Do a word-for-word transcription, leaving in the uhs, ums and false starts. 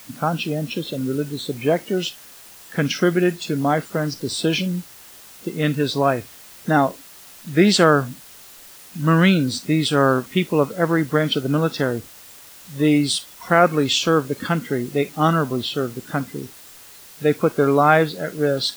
conscientious and religious objectors contributed to my friend's decision to end his life. Now, these are Marines. These are people of every branch of the military. These proudly serve the country. They honorably serve the country. They put their lives at risk